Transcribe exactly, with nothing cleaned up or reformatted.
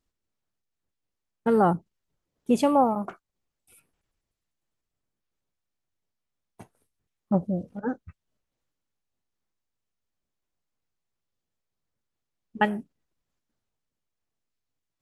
อ๋อเหรอกี่ชั่วโมงโอ้โหมัน